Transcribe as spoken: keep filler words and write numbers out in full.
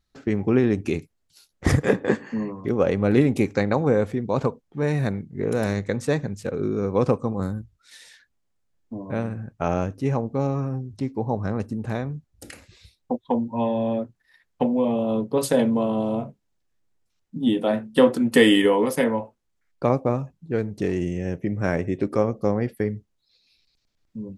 phim của Lý Liên Kiệt. Ừ. Kiểu vậy mà Lý Liên Kiệt toàn đóng về phim võ thuật với hành kiểu là cảnh sát hình sự võ thuật không à. Ừ. À, ờ, chứ không có chứ cũng không hẳn là trinh thám. Không không ờ, không ờ, có xem ờ, cái gì ta, Châu Tinh Trì rồi có xem không? có có cho anh chị, à, phim hài thì tôi có coi mấy phim. Ừ.